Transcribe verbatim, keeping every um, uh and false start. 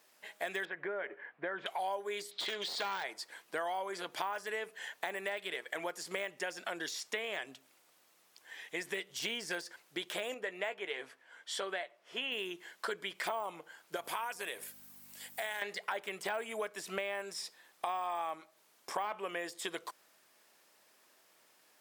and there's a good. There's always two sides. There's always a positive and a negative. And what this man doesn't understand is that Jesus became the negative so that he could become the positive. And I can tell you what this man's um, problem is to the